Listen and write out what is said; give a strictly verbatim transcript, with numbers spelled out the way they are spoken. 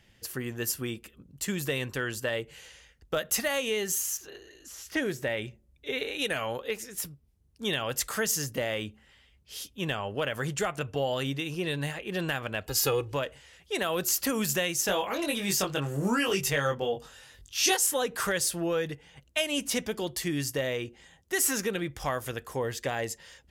for you this week, Tuesday and Thursday. But today is it's Tuesday. It, you know, it's, it's you know it's Chris's day. He, you know, whatever. He dropped the ball. He he didn't ha- he didn't have an episode, but you know it's Tuesday, so I'm gonna give you something really terrible, just like Chris would any typical Tuesday. This is gonna be par for the course, guys.